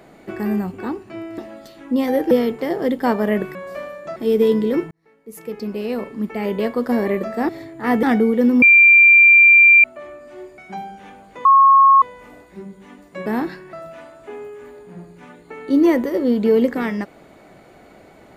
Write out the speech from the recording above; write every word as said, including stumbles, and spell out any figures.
എടുക്കാമെന്ന് നോക്കാം. ഇനി അത് ആയിട്ട് ഒരു കവർ എടുക്കുക. ഏതെങ്കിലും ബിസ്ക്കറ്റിൻ്റെയോ മിഠായിയുടെയോ ഒക്കെ കവർ എടുക്കുക. അത് നടുവിലൊന്ന് ഇനി അത് വീഡിയോയിൽ കാണണം.